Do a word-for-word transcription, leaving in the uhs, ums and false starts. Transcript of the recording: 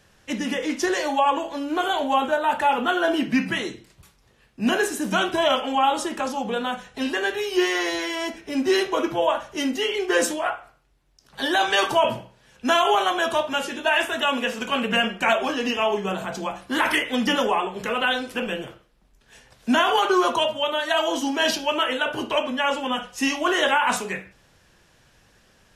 Et de itchele e walo nara wanda la car nan la mi bipé. Nani si vingt heures on walo se kaso blana in lena di ye in di body power in di in beswa la makeup na wala makeup na si da Instagram ngi se kon de bem ka o le di rawo yu ala hatiwa lake on jele walo on kala da demenya na wadu wake up wana ya wozu mesh wana ila puto bunyazo wana si wole ra asuge